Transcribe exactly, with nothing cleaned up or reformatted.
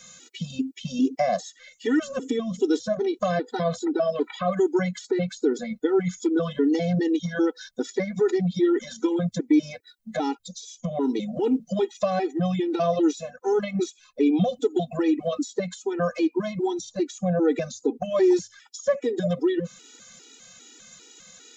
P P S. Here's the field for the seventy-five thousand dollar Powder Break Stakes. There's a very familiar name in here. The favorite in here is going to be Got Stormy. one point five million dollars in earnings, a multiple grade one stakes winner, a grade one stakes winner against the boys, second in the breeder